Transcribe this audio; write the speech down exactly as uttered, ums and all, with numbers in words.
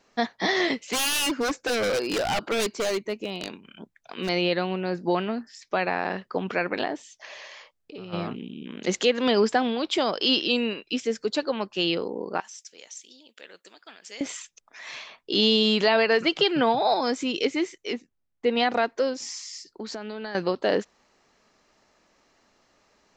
Sí, justo yo aproveché ahorita que mm, me dieron unos bonos para comprármelas. Ajá. Em, es que me gustan mucho y, y, y se escucha como que yo gasto y así, pero tú me conoces. Y la verdad es de que no, sí, ese es, es- tenía ratos usando unas botas